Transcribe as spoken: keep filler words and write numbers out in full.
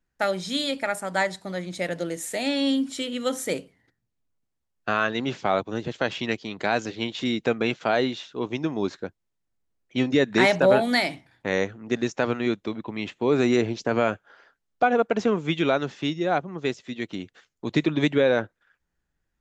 Nostalgia, aquela saudade de quando a gente era adolescente. E você? Ah, nem me fala. Quando a gente faz faxina aqui em casa, a gente também faz ouvindo música. E um dia Ah, é desse tava, bom, né? é, um dia desse tava no YouTube com minha esposa e a gente tava, para aparecer um vídeo lá no feed. Ah, vamos ver esse vídeo aqui. O título do vídeo era